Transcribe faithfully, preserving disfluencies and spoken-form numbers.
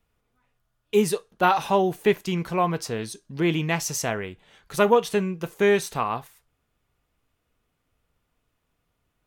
is that whole fifteen kilometres really necessary? Because I watched in the first half,